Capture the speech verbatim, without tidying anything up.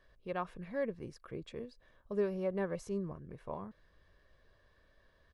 He had often heard of these creatures, although he had never seen one before.